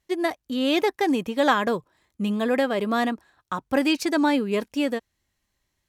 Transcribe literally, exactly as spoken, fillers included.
രുന്ന ഏതൊക്കെ നിധികളാടോ നിങ്ങളുടെ വരുമാനം അപ്രതീക്ഷിതമായി ഉയർത്തിയത്?